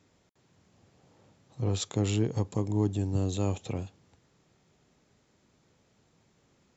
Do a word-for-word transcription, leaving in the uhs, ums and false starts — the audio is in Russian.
расскажи о погоде на завтра